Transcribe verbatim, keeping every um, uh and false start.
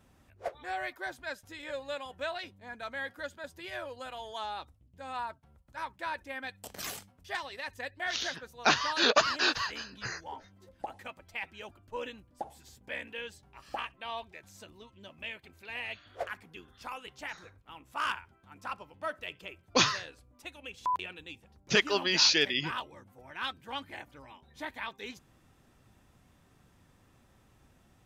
Merry Christmas to you, little Billy, and uh, Merry Christmas to you, little, uh, uh, oh, God damn it. Shelly, that's it. Merry Christmas, little Shelly. Anything you want. A cup of tapioca pudding, some suspenders, a hot dog that's saluting the American flag. I could do Charlie Chaplin on fire on top of a birthday cake that says, tickle me shitty underneath it. Tickle me shitty. Take my word for it. I'm drunk after all. Check out these